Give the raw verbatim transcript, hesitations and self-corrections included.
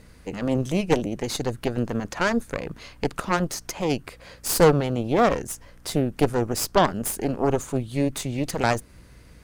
I mean, legally, they should have given them a time frame. It can't take so many years to give a response in order for you to utilize